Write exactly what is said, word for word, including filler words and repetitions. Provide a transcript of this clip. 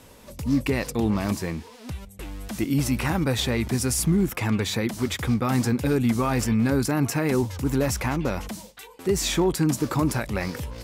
You get all mountain. The easy camber shape is a smooth camber shape which combines an early rise in nose and tail with less camber. This shortens the contact length